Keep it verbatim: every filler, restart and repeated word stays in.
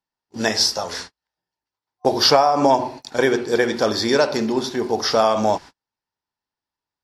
nestali. Pokušavamo revitalizirati industriju, pokušavamo